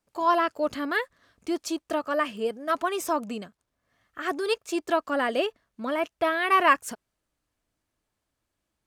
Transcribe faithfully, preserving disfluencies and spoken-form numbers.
कला कोठामा त्यो चित्रकला हेर्न पनि सक्दिनँ। आधुनिक चित्रकलाले मलाई टाढा राख्छ।